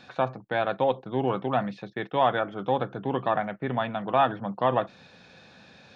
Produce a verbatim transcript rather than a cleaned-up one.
kaks aastat peale toote turule tulemist, sest virtuaalreaalsuse toodete turg areneb firma hinnangul aeglasemalt kui arvatud.